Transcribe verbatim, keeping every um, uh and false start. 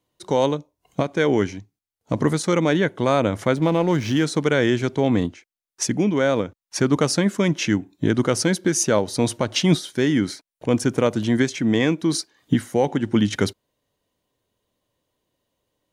escola até hoje. A professora Maria Clara faz uma analogia sobre a E J A atualmente. Segundo ela, se a educação infantil e a educação especial são os patinhos feios quando se trata de investimentos e foco de políticas